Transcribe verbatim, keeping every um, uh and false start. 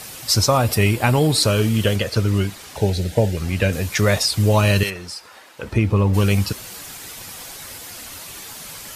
society, and also you don't get to the root cause of the problem. You don't address why it is that people are willing to